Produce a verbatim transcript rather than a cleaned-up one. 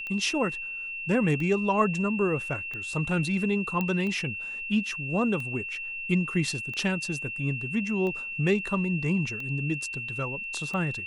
In short, there may be a large number of factors, sometimes even in combination, each one of which increases the chances that the individual may come in danger in the midst of developed society.